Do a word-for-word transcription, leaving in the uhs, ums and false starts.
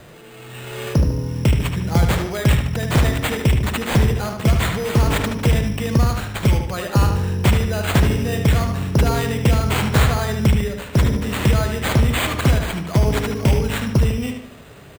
Ich bin also weg, denn denke ich, ich bin am Platz, wo hast du denn gemacht? So bei A, jeder Telegramm, deine ganzen Zeilen hier, finde ich ja jetzt nicht so treffend aus dem Ocean Ding.